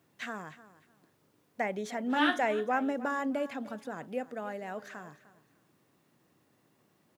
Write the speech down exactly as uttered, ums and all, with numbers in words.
ค่ะแต่ดิฉันมั่นใจว่าแม่บ้านได้ทำความสะอาดเรียบร้อยแล้วค่ะ